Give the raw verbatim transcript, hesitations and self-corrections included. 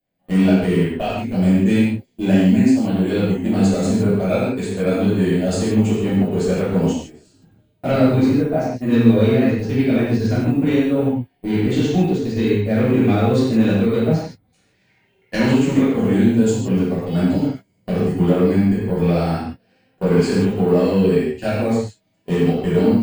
en la que básicamente la inmensa mayoría de las víctimas están sin reparar, esperando desde hace mucho tiempo pues, ser reconocidas. Para la Policía de Paz, en el Nuevo Día específicamente, se están cumpliendo eh, esos puntos que se quedaron firmados en el Acuerdo de Paz. Hemos hecho un recorrido intenso por el departamento, particularmente por, la, por el centro poblado de Charras, eh, Boquerón,